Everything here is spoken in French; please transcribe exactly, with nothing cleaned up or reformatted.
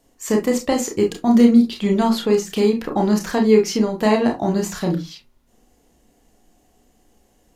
Cette espèce est endémique du North West Cape en Australie-Occidentale en Australie.